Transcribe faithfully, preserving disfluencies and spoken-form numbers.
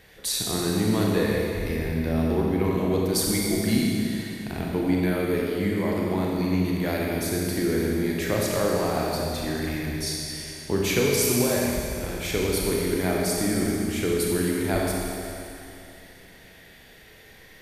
On a new Monday, and uh, Lord, we don't know what this week will be, uh, but we know that you are the one leading and guiding us into it, and we entrust our lives into your hands. Lord, show us the way. Uh, show us what you would have us do, and show us where you would have us